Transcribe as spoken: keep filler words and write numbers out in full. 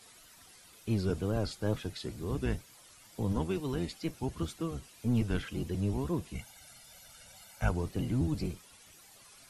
И за два оставшихся года у новой власти попросту не дошли до него руки. А вот люди...